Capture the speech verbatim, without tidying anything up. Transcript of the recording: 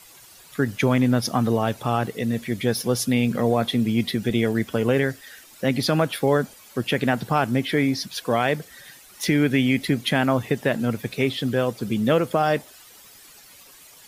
for joining us on the live pod. And if you're just listening or watching the YouTube video replay later, thank you so much for, for checking out the pod. Make sure you subscribe to the YouTube channel, hit that notification bell to be notified